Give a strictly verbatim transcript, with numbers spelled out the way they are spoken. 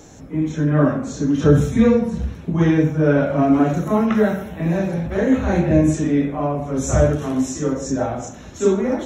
interneurons, which are filled with uh, uh, mitochondria and have a very high density of uh, cytochrome C oxidase. So we actually